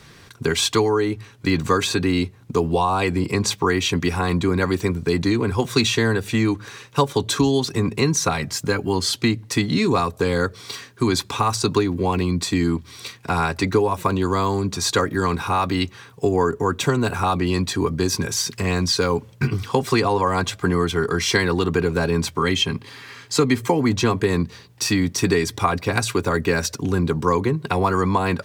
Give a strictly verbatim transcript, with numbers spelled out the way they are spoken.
their story, the adversity, the why, the inspiration behind doing everything that they do, and hopefully sharing a few helpful tools and insights that will speak to you out there who is possibly wanting to uh, to go off on your own, to start your own hobby, or or turn that hobby into a business. And so hopefully all of our entrepreneurs are, are sharing a little bit of that inspiration. So before we jump in to today's podcast with our guest, Linda Brogan, I want to remind